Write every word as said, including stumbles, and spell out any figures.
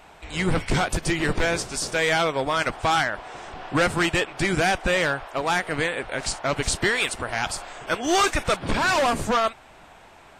You have got to do your best to stay out of the line of fire. Referee didn't do that there. A lack of, of experience, perhaps. And look at the power from